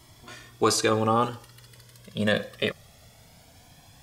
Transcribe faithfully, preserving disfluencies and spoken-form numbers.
what's going on. You know, it